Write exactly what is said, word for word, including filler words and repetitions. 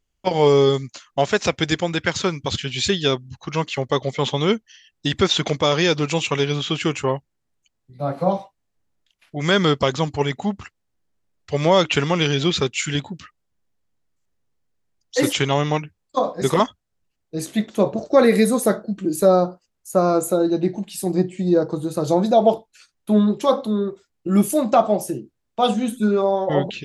Alors, euh, en fait, ça peut dépendre des personnes parce que tu sais, il y a beaucoup de gens qui n'ont pas confiance en eux et ils peuvent se comparer à d'autres gens sur les réseaux sociaux, tu vois. D'accord. Ou même, euh, par exemple, pour les couples, pour moi, actuellement, les réseaux, ça tue les couples. Ça tue énormément. de Explique-toi, de quoi? explique- explique-toi, pourquoi les réseaux, ça couple, ça, ça, ça, il y a des couples qui sont détruits à cause de ça. J'ai envie d'avoir ton, tu vois, ton, le fond de ta pensée. Pas juste euh, en, en Ok.